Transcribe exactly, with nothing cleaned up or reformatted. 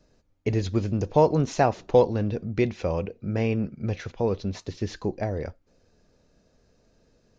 It is within the Portland-South Portland-Biddeford, Maine Metropolitan Statistical Area.